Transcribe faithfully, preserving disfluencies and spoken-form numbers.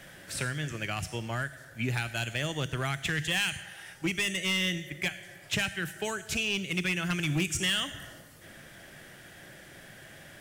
sermons on the Gospel of Mark. You have that available at the Rock Church app. We've been in chapter fourteen. Anybody know how many weeks now?